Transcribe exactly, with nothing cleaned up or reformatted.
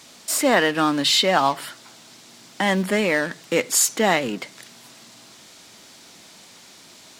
set it on the shelf, and there it stayed.